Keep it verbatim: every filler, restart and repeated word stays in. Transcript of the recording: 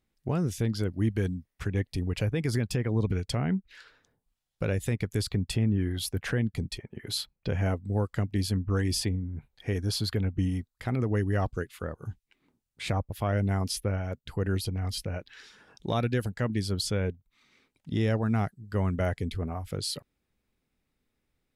One of the things that we've been predicting, which I think is going to take a little bit of time, but I think if this continues, the trend continues to have more companies embracing, hey, this is going to be kind of the way we operate forever. Shopify announced that. Twitter's announced that. A lot of different companies have said, yeah, we're not going back into an office.